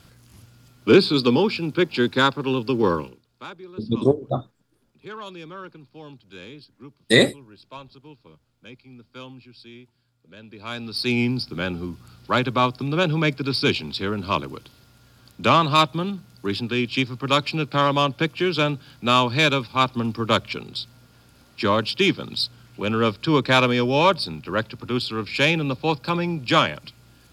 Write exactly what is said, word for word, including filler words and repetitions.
This is the motion picture capital of the world. Fabulous Hollywood. Here on the American Forum today is a group of eh? people responsible for making the films you see, the men behind the scenes, the men who write about them, the men who make the decisions here in Hollywood. Don Hartman, recently chief of production at Paramount Pictures and now head of Hartman Productions. George Stevens, winner of two Academy Awards and director-producer of Shane and the forthcoming Giant.